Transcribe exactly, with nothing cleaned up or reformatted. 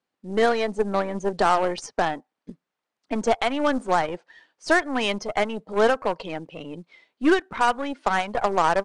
millions and millions of dollars spent into anyone's life, certainly into any political campaign, you would probably find a lot of